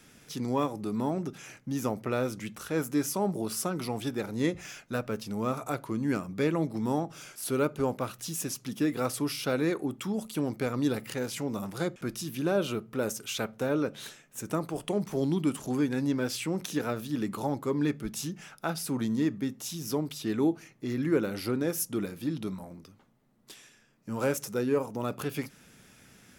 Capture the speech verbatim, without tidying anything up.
patinoire de Mende, mise en place du treize décembre au cinq janvier dernier, la patinoire a connu un bel engouement. Cela peut en partie s'expliquer grâce aux chalets autour qui ont permis la création d'un vrai petit village, place Chaptal. C'est important pour nous de trouver une animation qui ravit les grands comme les petits, a souligné Betty Zampiello, élue à la jeunesse de la ville de Mende. Et on reste d'ailleurs dans la préfecture